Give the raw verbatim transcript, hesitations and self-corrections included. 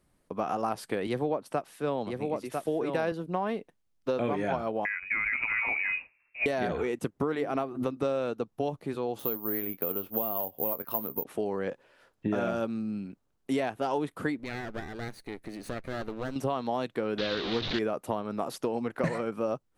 about Alaska. You ever watched that film? You ever watched that Forty Days of Night? The oh, vampire yeah. one. Yeah, yeah, it's a brilliant, and I, the, the the book is also really good as well, or like the comic book for it. Yeah. Um, yeah, that always creeped me out about Alaska because it's like uh, the one time I'd go there, it would be that time, and that storm would go over.